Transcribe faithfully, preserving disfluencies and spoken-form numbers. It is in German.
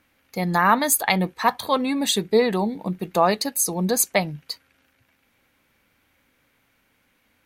Der Name ist eine patronymische Bildung und bedeutet „Sohn des Bengt“.